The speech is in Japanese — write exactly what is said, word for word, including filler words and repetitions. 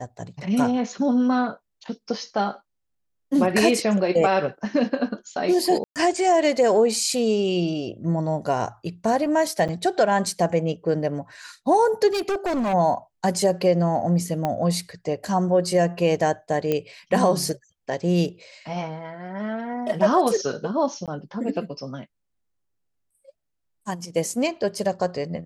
だったりとか、えー、そんなちょっとしたバリエーションがいっぱいある。最高。カジュアルで美味しいものがいっぱいありましたね。ちょっとランチ食べに行くんでも、本当にどこのアジア系のお店も美味しくて、カンボジア系だったり、ラオスだったり。うん、えー、ラオスラオスなんて食べたことない。感じですね。どちらかというと、ね、